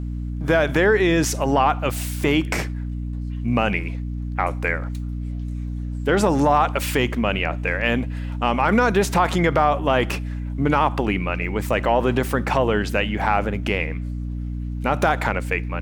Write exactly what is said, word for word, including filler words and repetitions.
that there is a lot of fake money out there. There's a lot of fake money out there. And um, I'm not just talking about like Monopoly money with like all the different colors that you have in a game. Not that kind of fake money.